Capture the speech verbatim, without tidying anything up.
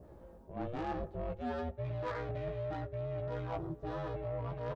ولا تجادل عن الذين يختارون